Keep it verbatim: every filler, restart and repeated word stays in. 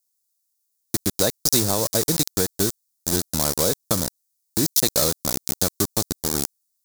This is actually how I integrated with my right command. Please check out my GitHub repository.